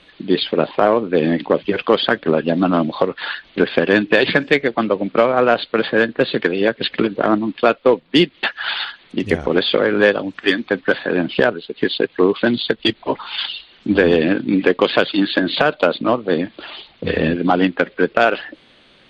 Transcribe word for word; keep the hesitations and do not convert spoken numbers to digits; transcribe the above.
disfrazados de cualquier cosa que la llaman a lo mejor preferente. Hay gente que cuando compraba las preferentes se creía que es que le daban un trato V I P y que yeah. por eso él era un cliente preferencial. Es decir, se producen ese tipo de, de cosas insensatas, ¿no? De, eh, de malinterpretar